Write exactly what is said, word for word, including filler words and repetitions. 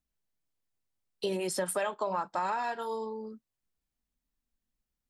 Y se fueron como a paro.